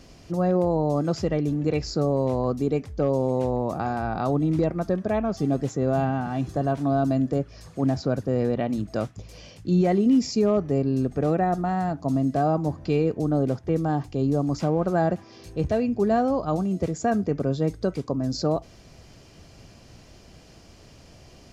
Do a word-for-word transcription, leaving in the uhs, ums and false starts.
nuevo no será el ingreso directo a, a un invierno temprano, sino que se va a instalar nuevamente una suerte de veranito. Y al inicio del programa comentábamos que uno de los temas que íbamos a abordar está vinculado a un interesante proyecto que comenzó